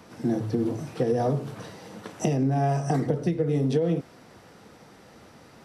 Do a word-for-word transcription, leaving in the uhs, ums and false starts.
you know, to get out. And uh, I'm particularly enjoying